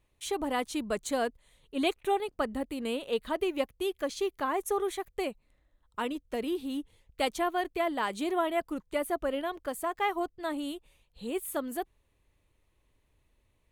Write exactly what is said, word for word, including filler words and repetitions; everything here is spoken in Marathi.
वर्षभराची बचत इलेक्ट्रॉनिक पद्धतीने एखादी व्यक्ती कशी काय चोरू शकते आणि तरीही त्याच्यावर त्या लाजिरवाण्या कृत्याचा परिणाम कसा काय होत नाही हेच समजत